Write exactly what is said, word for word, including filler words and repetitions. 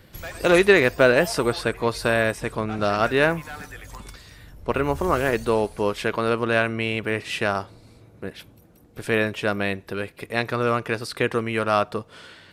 Allora io direi che per adesso queste cose secondarie potremmo fare magari dopo, cioè quando avevo le armi per C A, preferenzialmente, perché e anche quando avevo anche l'esoscheletro migliorato.